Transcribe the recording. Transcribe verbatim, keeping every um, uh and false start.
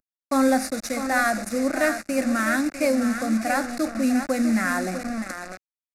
Con la società azzurra firma anche un contratto quinquennale.